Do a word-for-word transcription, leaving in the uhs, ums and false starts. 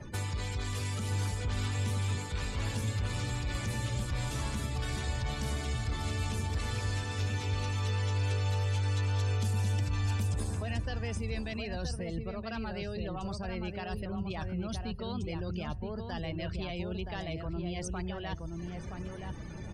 Buenas tardes y bienvenidos. El programa de hoy lo vamos a dedicar a hacer un diagnóstico de lo que aporta la energía eólica a la economía española.